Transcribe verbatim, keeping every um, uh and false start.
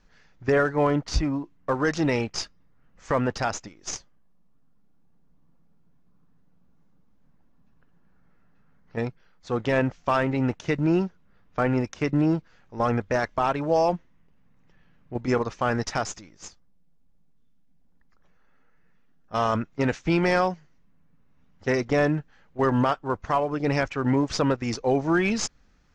they're going to originate from the testes. Okay, so again, finding the kidney, finding the kidney along the back body wall, we'll be able to find the testes. Um, in a female, okay, again, we're, we're probably going to have to remove some of these ovaries.